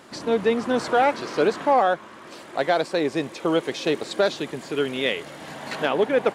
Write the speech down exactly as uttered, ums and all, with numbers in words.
No dings, no scratches. So this car, I gotta say, is in terrific shape, especially considering the age. Now, looking at the